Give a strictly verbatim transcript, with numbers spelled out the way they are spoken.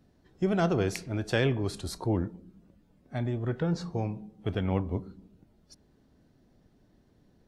Even otherwise, when the child goes to school and he returns home with a notebook,